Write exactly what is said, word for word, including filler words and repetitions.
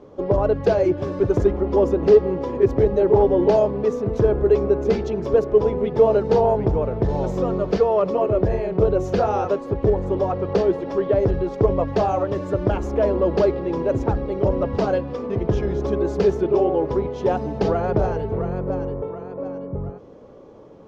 the light of day, but the secret wasn't hidden. It's been there all along, misinterpreting the teachings. Best believe we got it wrong. We got it wrong. The Son of God, not a man but a star, that supports the life of those that created us from afar. And it's a mass scale awakening that's happening on the planet. You can choose to dismiss it all or reach out and grab at it. Grab at it.